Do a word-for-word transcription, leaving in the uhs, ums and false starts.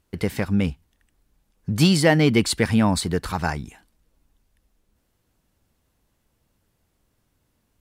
était fermée. Dix années d'expérience et de travail.